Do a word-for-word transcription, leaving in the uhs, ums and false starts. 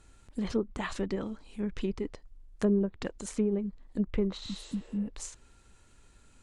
"Little daffodil," he repeated, then looked at the ceiling and pinched his lips.